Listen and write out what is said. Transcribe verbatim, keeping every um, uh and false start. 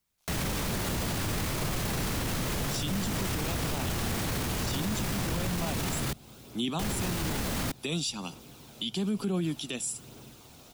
新宿御苑前、新宿御苑前です。にばん線の電車は池袋行きです。